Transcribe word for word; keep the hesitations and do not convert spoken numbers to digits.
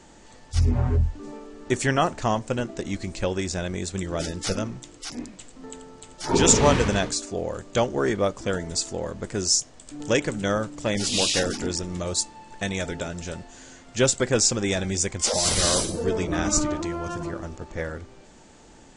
If you're not confident that you can kill these enemies when you run into them, just run to the next floor. Don't worry about clearing this floor, because Lake of Nur claims more characters than most any other dungeon, just because some of the enemies that can spawn here are really nasty to deal with if you're unprepared.